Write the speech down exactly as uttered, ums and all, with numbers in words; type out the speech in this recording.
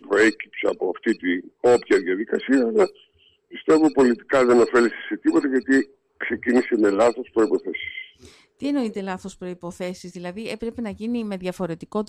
προέκυψε από αυτή την όποια διαδικασία, αλλά πιστεύω πολιτικά δεν ωφέλησε σε τίποτα, γιατί ξεκίνησε με λάθος προϋποθέσεις. Τι εννοείται λάθος προϋποθέσεις? Δηλαδή έπρεπε να γίνει με διαφορετικό